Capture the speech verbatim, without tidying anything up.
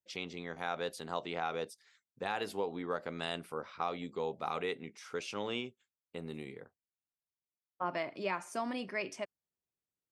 changing your habits and healthy habits. That is what we recommend for how you go about it nutritionally in the new year. Love it. Yeah. So many great tips.